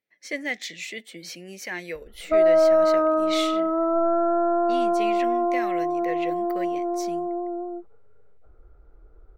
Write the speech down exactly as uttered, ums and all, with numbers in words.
现在只需举行一下有趣的小小仪式，你已经扔掉了你的人格眼镜。